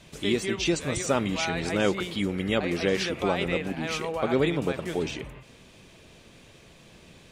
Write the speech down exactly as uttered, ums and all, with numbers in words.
Если честно, сам еще не знаю, какие у меня ближайшие планы на будущее. Поговорим об этом позже.